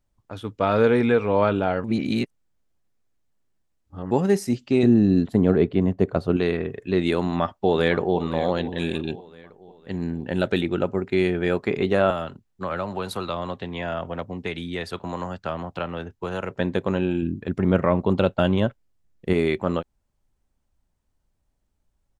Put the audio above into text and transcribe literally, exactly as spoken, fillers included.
a su padre y le roba el arma. Y, y Ajá. vos decís que el señor X en este caso le, le dio más poder o no en el, en, en la película, porque veo que ella no era un buen soldado, no tenía buena puntería, eso como nos estaba mostrando. Y después de repente con el, el primer round contra Tania, eh, cuando